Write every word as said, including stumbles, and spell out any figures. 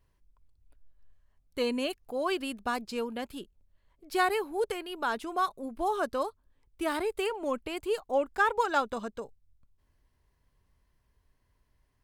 તેને કોઈ રીતભાત જેવું નથી. જ્યારે હું તેની બાજુમાં ઊભો હતો ત્યારે તે મોટેથી ઓડકાર બોલાવતો હતો.